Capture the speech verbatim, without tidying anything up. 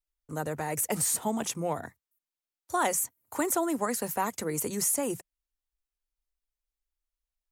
leather bags, and so much more. Plus, Quince only works with factories that use safe